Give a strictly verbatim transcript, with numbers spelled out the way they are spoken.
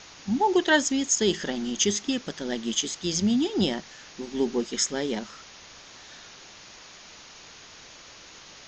Могут развиться и хронические патологические изменения в глубоких слоях.